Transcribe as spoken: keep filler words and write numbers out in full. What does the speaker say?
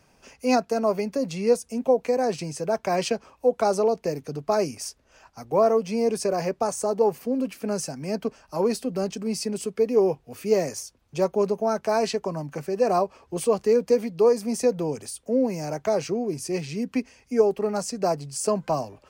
em até noventa dias em qualquer agência da Caixa ou casa lotérica do país. Agora, o dinheiro será repassado ao Fundo de Financiamento ao Estudante do Ensino Superior, o FIES. De acordo com a Caixa Econômica Federal, o sorteio teve dois vencedores, um em Aracaju, em Sergipe, e outro na cidade de São Paulo.